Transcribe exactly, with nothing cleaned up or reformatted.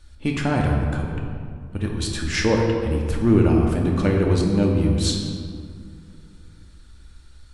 He tried on the coat, but it was too short, and he threw it off and declared it was no use.